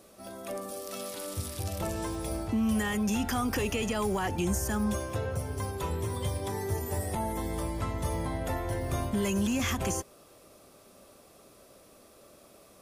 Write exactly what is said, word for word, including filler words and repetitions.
難以抗拒嘅誘惑軟心，令呢一刻嘅